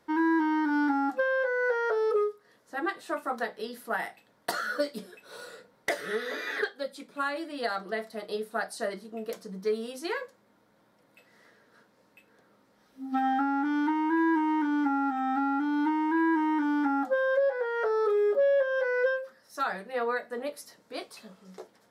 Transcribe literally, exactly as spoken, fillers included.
So make sure from that E flat that you play the um, left hand E flat so that you can get to the D easier. So now we're at the next bit.